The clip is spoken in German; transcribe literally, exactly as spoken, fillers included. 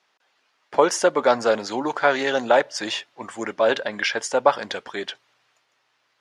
Polster begann seine Solokarriere in Leipzig und wurde bald ein geschätzter Bach-Interpret.